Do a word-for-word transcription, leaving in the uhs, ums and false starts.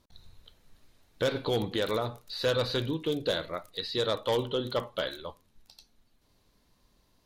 Per compierla s'era seduto in terra e si era tolto il cappello.